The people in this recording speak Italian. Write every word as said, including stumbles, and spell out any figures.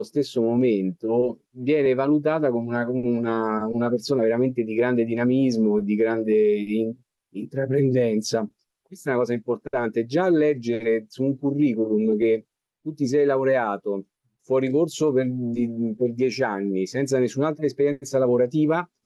stesso momento viene valutata come una, una, una persona veramente di grande dinamismo, di grande in, intraprendenza. Questa è una cosa importante. Già leggere su un curriculum che tu ti sei laureato fuori corso per, di, per dieci anni, senza nessun'altra esperienza lavorativa,